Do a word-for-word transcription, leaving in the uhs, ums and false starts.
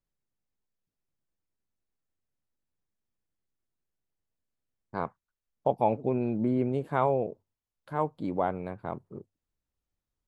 ครับพอของคุณบีมนี่เข้าเข้ากี่วันนะครับ